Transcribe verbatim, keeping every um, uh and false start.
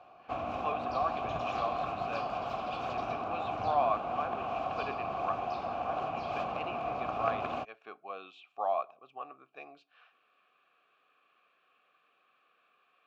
closing argument, she also said, if it was fraud, why would you put it in writing? Why would you put anything in writing if it was fraud? That was one of the things